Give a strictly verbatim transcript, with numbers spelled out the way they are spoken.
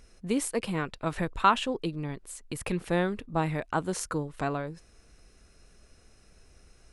This account of her partial ignorance is confirmed by her other school fellows.